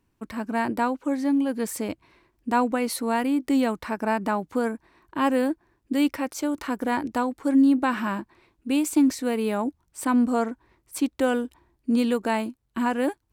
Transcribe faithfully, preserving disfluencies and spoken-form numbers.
थाग्रा दाउफोरजों लोगोसे दावबायस'आरि दैयाव थाग्रा दाउफोर आरो दै खाथियाव थाग्रा दाउफोरनि बाहा, बे सेंक्सुवेरियाव सांभर, चीतल, नीलगाय आरो